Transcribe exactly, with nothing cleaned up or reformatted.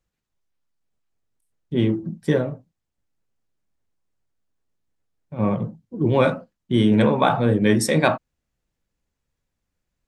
Thì kia ờ, đúng rồi ạ. Thì nếu mà bạn có thể đấy sẽ gặp